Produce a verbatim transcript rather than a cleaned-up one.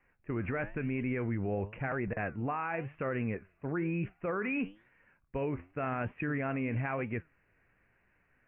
to address the media. We will carry that live starting at three thirty. Both uh, Sirianni and Howie get